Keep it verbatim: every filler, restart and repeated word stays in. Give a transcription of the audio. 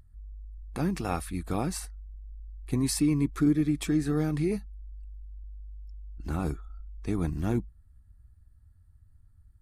Don't laugh, you guys. Can you see any puriri trees around here? No, there were no